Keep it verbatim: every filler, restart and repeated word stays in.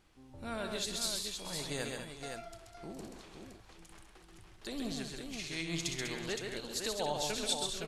Ah, deixa, deixa, deixa lá again. Ooh, ooh. Things have changed here a little, still awesome, still